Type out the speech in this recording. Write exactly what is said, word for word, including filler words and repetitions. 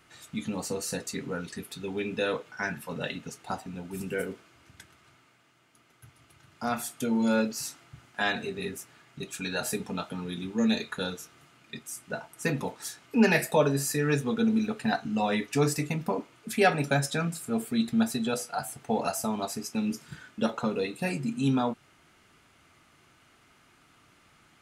You can also set it relative to the window, and for that you just pat in the window afterwards, and it is literally that simple. Not going to really run it because it's that simple. In the next part of this series we're going to be looking at live joystick input. If you have any questions, feel free to message us at support at sonar systems dot co dot U K. The email